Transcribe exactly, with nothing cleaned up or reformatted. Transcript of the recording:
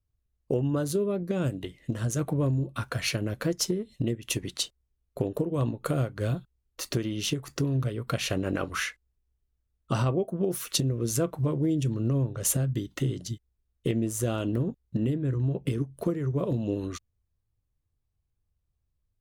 Omu mazooba agandi nihaza kubamu akashana kakye n'ebicu bikye, kwonka orwa mukaaga tituriije kutungayo kashana na busha. Ahabw'okuba obufuki nibuza kuba bwingi munonga sabiiti egi, emizaano n'emirimo erikukorerwa omu nju